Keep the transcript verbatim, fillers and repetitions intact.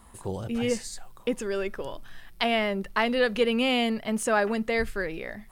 Cool. That place yeah, is so cool. It's really cool. And I ended up getting in, and so I went there for a year.